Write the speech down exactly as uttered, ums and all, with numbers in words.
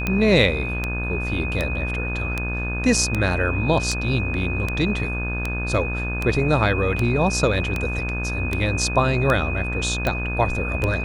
"Nay," quoth he again after a time, "this matter must e'en be looked into." So, quitting the high road, he also entered the thickets, and began spying around after stout Arthur a Bland.